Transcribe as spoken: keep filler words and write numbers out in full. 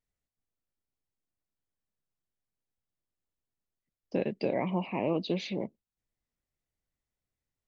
对对，然后还有就是，